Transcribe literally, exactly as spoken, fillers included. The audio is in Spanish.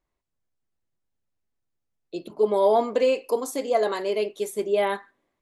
Y tú como hombre, ¿cómo sería la manera en que sería